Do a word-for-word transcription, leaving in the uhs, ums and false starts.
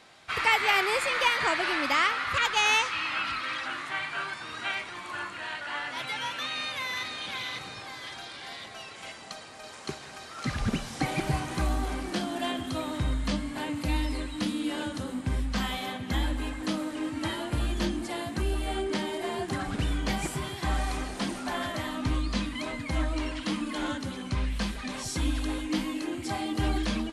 까지 하는 신기한 거북입니다. 사계.